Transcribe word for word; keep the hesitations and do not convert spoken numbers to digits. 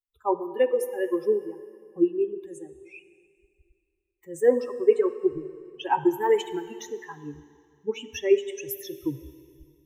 tkał mądrego starego żółwia o imieniu Tezeusz. Tezeusz opowiedział Kubie, że aby znaleźć magiczny kamień, musi przejść przez trzy próby.